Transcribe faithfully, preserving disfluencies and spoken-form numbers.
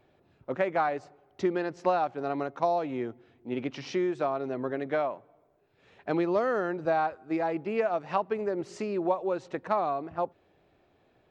Okay, guys, two minutes left, and then I'm going to call you. You need to get your shoes on, and then we're going to go. And we learned that the idea of helping them see what was to come helped